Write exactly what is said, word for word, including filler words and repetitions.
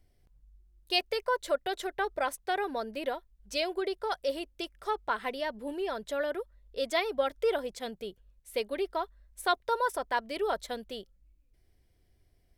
କେତେକ ଛୋଟ ଛୋଟ ପ୍ରସ୍ତର ମନ୍ଦିର, ଯେଉଁଗୁଡ଼ିକ ଏହି ତୀଖ ପାହାଡ଼ିଆ ଭୂମି ଅଞ୍ଚଳରୁ ଏଯାଏଁ ବର୍ତ୍ତି ରହିଛନ୍ତି, ସେଗୁଡ଼ିକ ସପ୍ତମ ଶତାବ୍ଦୀରୁ ଅଛନ୍ତି ।